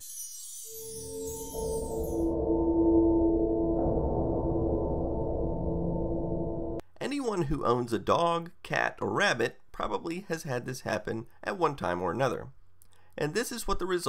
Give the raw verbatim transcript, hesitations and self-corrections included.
Anyone who owns a dog, cat, or rabbit probably has had this happen at one time or another. And this is what the result